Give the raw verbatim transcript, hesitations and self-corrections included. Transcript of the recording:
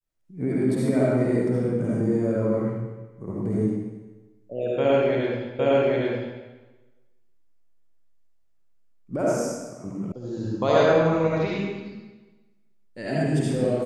بتشجع على ايه طيب، أندية بره أوروبية؟ آه، بلد جنوب بلد جنوب بس. البايرن مدريد. يعني مش